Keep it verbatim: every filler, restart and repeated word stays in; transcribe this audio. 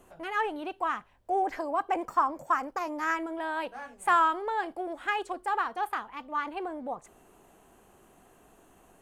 งั้นเอาอย่างนี้ดีกว่ากูถือว่าเป็นของขวัญแต่งงานมึงเลยสองหมื่นกูให้ชุดเจ้าบ่าวเจ้าสาวแอดวานซ์ให้มึงบวก